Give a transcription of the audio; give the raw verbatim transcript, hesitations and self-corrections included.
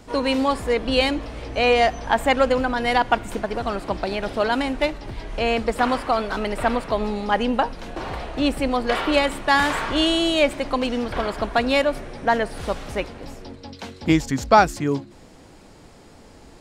Tuvimos eh, bien eh, hacerlo de una manera participativa con los compañeros solamente. Eh, empezamos con, amenazamos con marimba, hicimos las fiestas y este, convivimos con los compañeros, darles sus obsequios. Este espacio